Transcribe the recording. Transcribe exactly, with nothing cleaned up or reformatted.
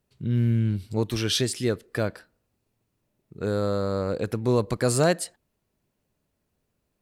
М-м, вот уже шесть лет как. Э, это было показать